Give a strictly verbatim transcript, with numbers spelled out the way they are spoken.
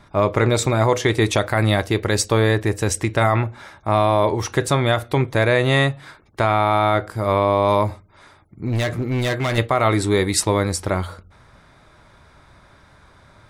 Pre mňa sú najhoršie tie čakania, tie prestoje, tie cesty tam. Už keď som ja v tom teréne, tak nejak, nejak ma neparalizuje vyslovene strach.